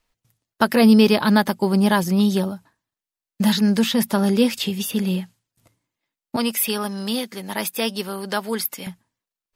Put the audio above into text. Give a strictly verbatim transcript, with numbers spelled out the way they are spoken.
По крайней мере, она такого ни разу не ела. Даже на душе стало легче и веселее. Оникс ела медленно, растягивая удовольствие.